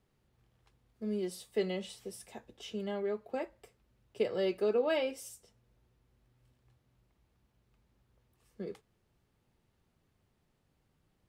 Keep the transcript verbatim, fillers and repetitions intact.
Let me just finish this cappuccino real quick. Can't let it go to waste. Let me